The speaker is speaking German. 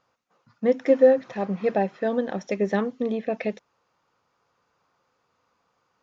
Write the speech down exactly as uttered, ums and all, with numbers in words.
Mitgewirkt haben hierbei Firmen aus der gesamten Lieferkette.